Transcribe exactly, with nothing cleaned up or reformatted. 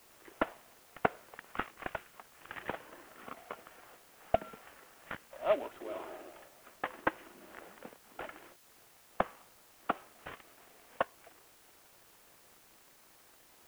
That works well.